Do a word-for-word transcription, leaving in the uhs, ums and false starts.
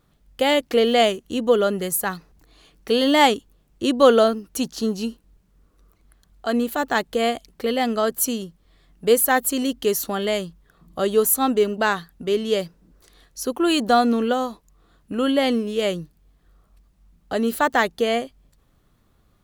Kɛ kelelɛyi ibolɔ dɛsa, kelelɛyi ibolɔ tichinji, ɔnifata kɛ kelelɛyi gɔ ti besati like swɔnlɛyi ɔyosɔ begba beliɛ sukulu yi dɔ nulɔ lulɛ liɛyi ɔnifata kɛ